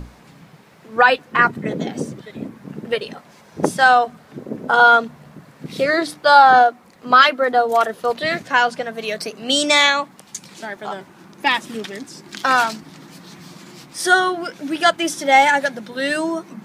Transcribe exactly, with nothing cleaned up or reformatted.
right after this video. video. So, um, here's the my Brita water filter. Kyle's gonna videotape me now. Sorry for uh, the fast movements. Um, so we got these today. I got the blue